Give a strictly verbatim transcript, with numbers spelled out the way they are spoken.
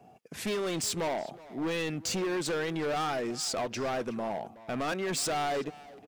feeling small. When tears are in your eyes, I'll dry them all. I'm on your side,